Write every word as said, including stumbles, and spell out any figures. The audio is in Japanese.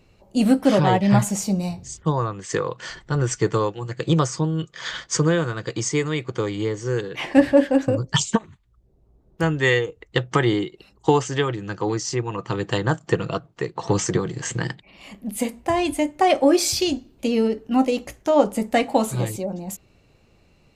胃袋がありまはいはい。すしね。そうなんですよ。なんですけど、もうなんか今そん、そのようななんか威勢のいいことを言えず、そのなんで、やっぱりコース料理でなんか美味しいものを食べたいなっていうのがあって、コース料理ですね。絶対絶対美味しいっていうのでいくと絶対コースではい。すよね。